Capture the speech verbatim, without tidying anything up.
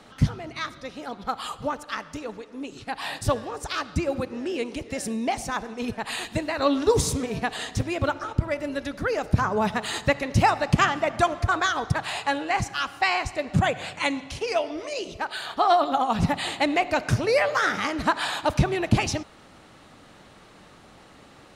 coming after him uh, once I deal with me. So once I deal with me and get this mess out of me, uh, then that'll loose me uh, to be able to operate in the degree of power uh, that can tell the kind that don't come out uh, unless I fast and pray and kill me, uh, oh Lord, uh, and make a clear line uh, of communication.